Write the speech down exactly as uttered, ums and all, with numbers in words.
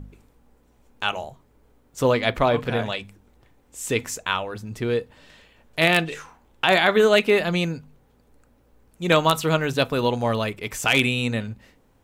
at all. So like I probably okay. put in like six hours into it, and I, I really like it. I mean, you know, Monster Hunter is definitely a little more like exciting, and